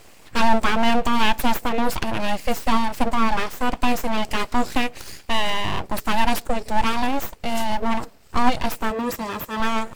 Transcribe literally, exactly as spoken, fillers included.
Ayuntamiento, de hecho, estamos en el edificio del Centro de las Artes, en el que acoge eh, pues, talleres culturales. Eh, bueno, hoy estamos en la sala